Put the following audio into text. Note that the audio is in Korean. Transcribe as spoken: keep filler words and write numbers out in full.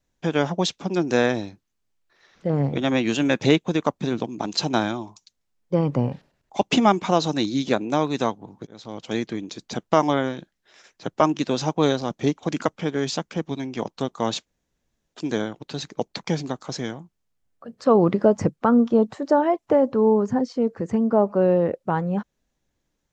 카페를 하고 싶었는데, 네, 왜냐면 요즘에 베이커리 카페들 너무 많잖아요. 네네. 커피만 팔아서는 이익이 안 나오기도 하고, 그래서 저희도 이제 제빵을, 제빵기도 사고 해서 베이커리 카페를 시작해 보는 게 어떨까 싶은데, 어떻게, 어떻게 생각하세요? 그쵸. 우리가 제빵기에 투자할 때도 사실 그 생각을 많이